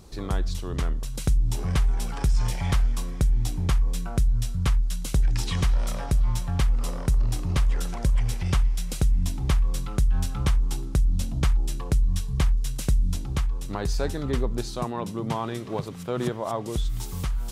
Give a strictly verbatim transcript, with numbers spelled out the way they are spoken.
Nights to remember. What is it? It's too loud. Um, you're a fucking idiot. My second gig of this summer at Blue Morning was at thirtieth of August